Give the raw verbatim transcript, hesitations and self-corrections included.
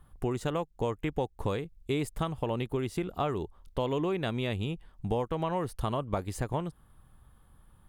পৰিচালক কৰ্তৃপক্ষই এই স্থান সলনি কৰিছিল আৰু তললৈ নামি আহি বৰ্তমানৰ স্থানত বাগিচাখন স্থাপন কৰিছিল।